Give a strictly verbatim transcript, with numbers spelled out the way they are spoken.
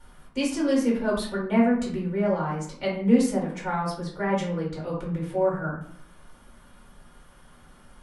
These delusive hopes were never to be realized, and a new set of trials was gradually to open before her.